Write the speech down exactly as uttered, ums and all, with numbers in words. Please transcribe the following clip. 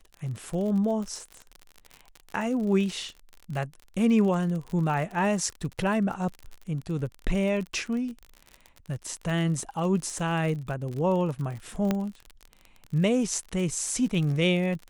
and foremost, I wish that anyone whom I ask to climb up into the pear tree that stands outside by the wall of my fort may stay sitting there